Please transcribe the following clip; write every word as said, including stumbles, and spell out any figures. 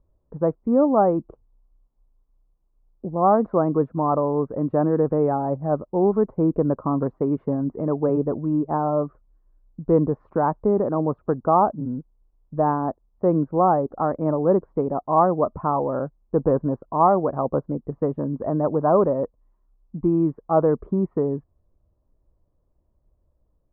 Because I feel like large language models and generative A I have overtaken the conversations in a way that we have been distracted and almost forgotten that things like our analytics data are what power the business, are what help us make decisions, and that without it, these other pieces